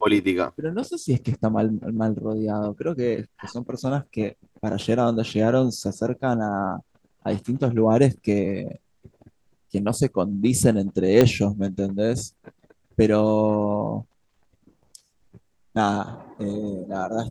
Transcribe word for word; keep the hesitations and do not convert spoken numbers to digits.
política. Pero no sé si es que está mal, mal rodeado. Creo que, que son personas que para llegar a donde llegaron se acercan a, a distintos lugares que, que no se condicen entre ellos, ¿me entendés? Pero nada, eh, la verdad